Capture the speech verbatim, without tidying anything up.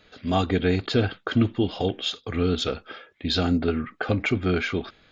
Margareta Knuppelholz-Rosa designed the controversial